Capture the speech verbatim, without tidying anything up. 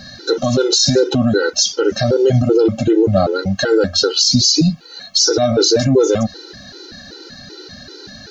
que poden ser atorgats per cada membre del tribunal en cada exercici, serà de zero a deu.